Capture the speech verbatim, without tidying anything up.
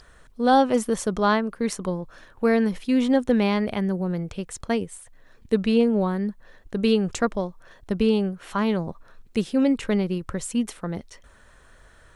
Love is the sublime crucible wherein the fusion of the man and the woman takes place. The being one, the being triple, the being final, the human trinity proceeds from it.